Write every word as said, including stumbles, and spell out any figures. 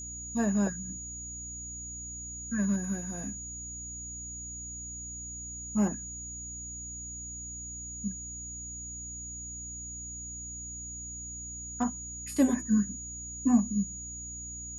はいはい。はいはいはいはい。はい。うん。あ、してますしてます。うんうん。